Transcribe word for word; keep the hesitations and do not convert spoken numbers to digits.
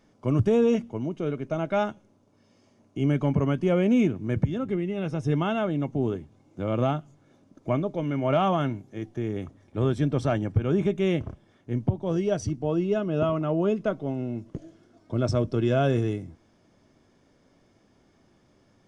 con ustedes, con muchos de los que están acá, y me comprometí a venir. Me pidieron que viniera esa semana y no pude, de verdad, cuando conmemoraban este, los doscientos años. Pero dije que en pocos días, si podía, me daba una vuelta con, con las autoridades de...